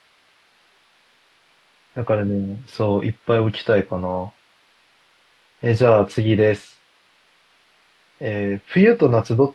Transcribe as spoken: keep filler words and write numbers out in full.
だからね、そう、いっぱい置きたいかな。え、じゃあ次です。えー冬と夏どっ